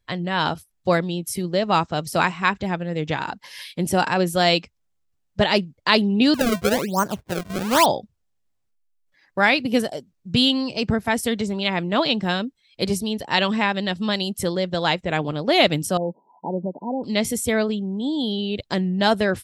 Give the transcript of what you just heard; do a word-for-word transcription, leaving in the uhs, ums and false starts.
enough for me to live off of. So I have to have another job. And so I was like, but I, I knew that I didn't want a full-time role, right? Because being a professor doesn't mean I have no income. It just means I don't have enough money to live the life that I want to live. And so I was like, I don't necessarily need another